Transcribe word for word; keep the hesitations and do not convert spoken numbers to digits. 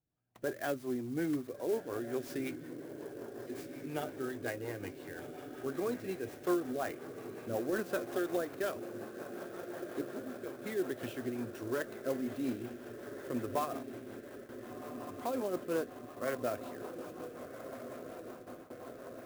But as we move over, you'll see it's not very dynamic here. We're going to need a third light. Now, where does that third light go? It wouldn't go here because you're getting direct L E D from the bottom. You probably want to put it right about here.